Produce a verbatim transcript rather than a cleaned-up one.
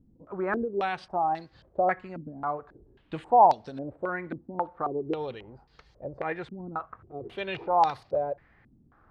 We ended last time talking about default and inferring default probabilities. And so I just want to uh, finish off that